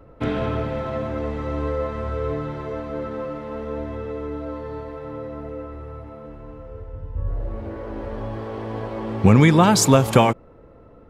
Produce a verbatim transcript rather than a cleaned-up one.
When we last left our